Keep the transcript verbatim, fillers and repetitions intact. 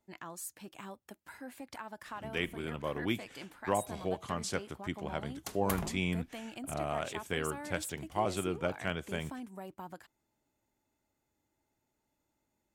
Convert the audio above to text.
else pick out the perfect avocado date within about a week, drop the whole concept of people having to quarantine uh, if they are testing positive, that kind of thing.